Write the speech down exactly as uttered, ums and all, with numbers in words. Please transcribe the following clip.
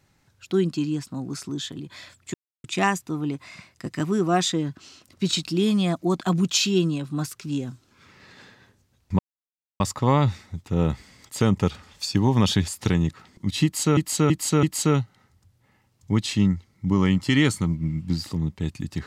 Что интересного вы слышали? В чем участвовали? Каковы ваши впечатления от обучения в Москве? Москва — это центр всего в нашей стране. Учиться, учиться, учиться, учиться очень было интересно, безусловно, пять лет этих